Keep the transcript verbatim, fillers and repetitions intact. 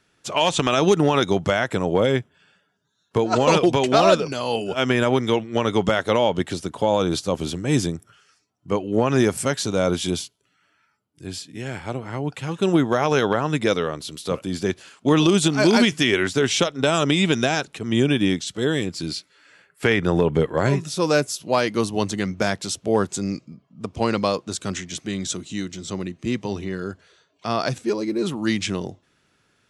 It's awesome, and I wouldn't want to go back in a way. But one, oh, of, but God, one of the, no. I mean, I wouldn't go, want to go back at all because the quality of stuff is amazing. But one of the effects of that is just, is yeah. How do how how can we rally around together on some stuff these days? We're losing movie I, I, theaters; they're shutting down. I mean, even that community experience is fading a little bit, right? Well, so that's why it goes once again back to sports and the point about this country just being so huge and so many people here. Uh, I feel like it is regional.